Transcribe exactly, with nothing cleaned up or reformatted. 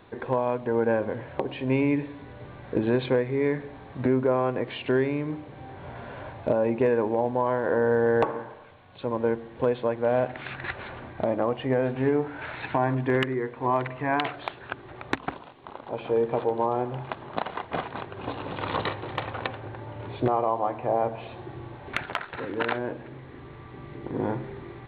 clogged or whatever. What you need is this right here, Goo Gone Extreme. Uh, you get it at Walmart or some other place like that. Alright, now what you gotta do is find dirty or clogged caps. I'll show you a couple of mine. It's not all my caps. Like that. Yeah.